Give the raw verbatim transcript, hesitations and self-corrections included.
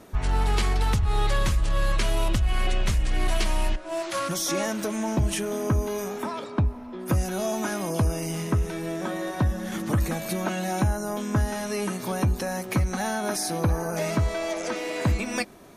Lo siento mucho, pero me voy, porque a tu lado me di cuenta que nada soy. Y me